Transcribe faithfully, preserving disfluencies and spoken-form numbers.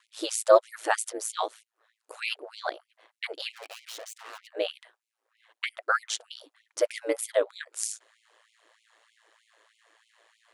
He still professed himself quite willing and even anxious to have it made, and urged me to commence it at once.